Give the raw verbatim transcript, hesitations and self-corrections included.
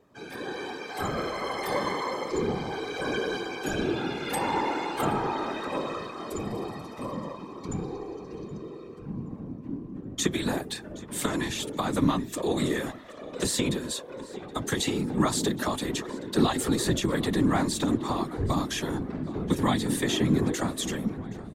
To be let, furnished by the month or year, The Cedars, a pretty, rustic cottage, delightfully situated in Ranstone Park, Berkshire, with right of fishing in the trout stream.